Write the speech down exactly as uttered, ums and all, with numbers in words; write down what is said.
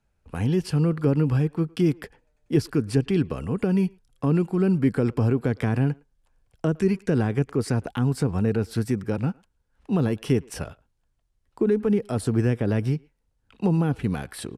तपाईँले छनौट गर्नुभएको केक, यसको जटिल बनोट अनि अनुकूलन विकल्पहरूका कारण अतिरिक्त लागतको साथ आउँछ भनेर सूचित गर्न मलाई खेद छ। कुनै पनि असुविधाका लागि म माफी माग्छु।